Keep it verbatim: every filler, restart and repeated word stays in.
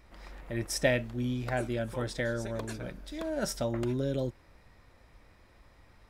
And instead, we had the unforced error where we went just a little